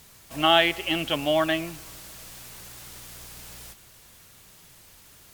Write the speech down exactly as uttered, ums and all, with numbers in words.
Night into morning,